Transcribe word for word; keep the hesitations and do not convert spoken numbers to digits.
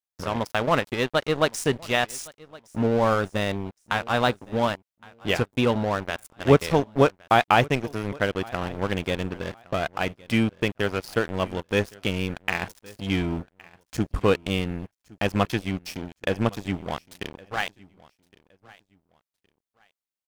as almost I wanted to. It, it like suggests more than I, I like want yeah. to feel more invested. What's I, what I, I think this is incredibly telling. We're going to get into this, but I do think there's a certain level of this game asks you to put in as much as you choose, as much as you want to. Right.